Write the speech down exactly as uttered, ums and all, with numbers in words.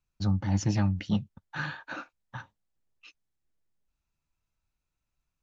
那种白色橡皮。